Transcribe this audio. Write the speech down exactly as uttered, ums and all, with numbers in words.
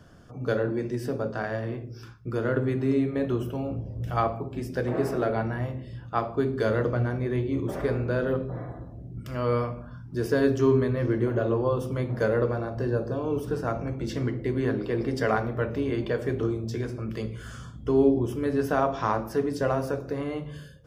गरड़ विधि से बताया है। गरड़ विधि में दोस्तों आपको किस तरीके से लगाना है, आपको एक गरड़ बनानी रहेगी। उसके अंदर जैसे जो मैंने वीडियो डाला हुआ उसमें एक गरड़ बनाते जाते हैं और उसके साथ में पीछे मिट्टी भी हल्की हल्की चढ़ानी पड़ती है, एक या फिर दो इंच के समथिंग। तो उसमें जैसे आप हाथ से भी चढ़ा सकते हैं